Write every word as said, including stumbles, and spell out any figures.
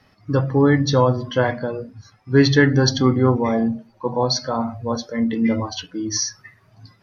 The poet George Trakl visited the studio while Kokoschka was painting the masterpiece.